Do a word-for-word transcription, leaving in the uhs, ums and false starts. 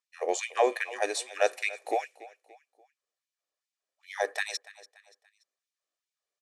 عظيم أوي، كان واحد اسمه نات كينج كول، وواحد تاني